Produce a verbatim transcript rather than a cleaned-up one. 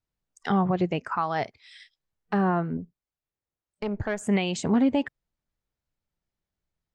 oh, what do they call it? Um, impersonation. What do they